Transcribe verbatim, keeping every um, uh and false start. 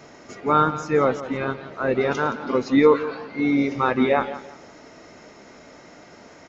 Juan, Sebastián, Adriana, Rocío y María.